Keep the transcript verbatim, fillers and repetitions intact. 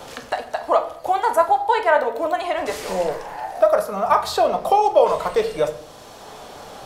いったいったほらこんな雑魚っぽいキャラでもこんなに減るんですよ。だからそのアクションの攻防の駆け引きが